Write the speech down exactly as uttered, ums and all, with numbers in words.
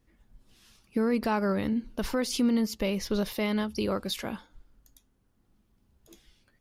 Yuri Gagarin, the first human in space, was a fan of the orchestra.